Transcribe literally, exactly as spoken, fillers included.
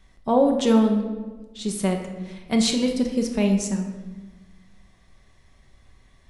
"Oh, John," she said, and she lifted his face up.